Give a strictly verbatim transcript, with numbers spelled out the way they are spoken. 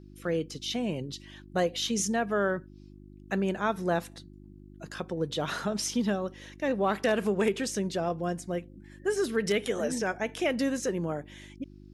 afraid to change. Like she's never, I mean, I've left a couple of jobs, you know, I walked out of a waitressing job once. I'm like, this is ridiculous. I can't do this anymore.